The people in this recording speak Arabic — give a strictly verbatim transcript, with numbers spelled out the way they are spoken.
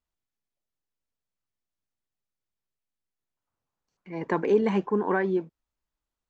آه، طب ايه اللي هيكون قريب؟